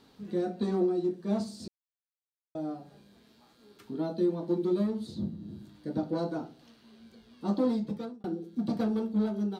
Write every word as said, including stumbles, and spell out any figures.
Kaya tayo nga yipkas, kuna tayo nga condolence, kadakwada. Ato, itikal man, itikal man kulang na